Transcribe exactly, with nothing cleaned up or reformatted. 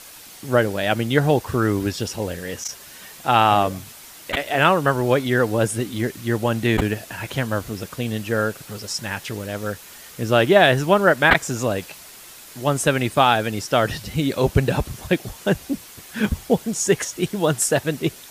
right away. I mean, your whole crew was just hilarious. Um, and I don't remember what year it was that your your one dude, I can't remember if it was a clean and jerk, if it was a snatch or whatever. He's like, yeah, his one rep max is like one seventy-five, and he started, he opened up like one, one sixty, one seventy.